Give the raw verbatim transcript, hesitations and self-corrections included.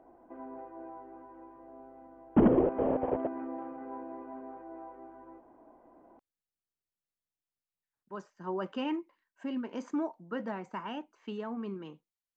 بص، هو كان فيلم اسمه بضع ساعات في يوم ما.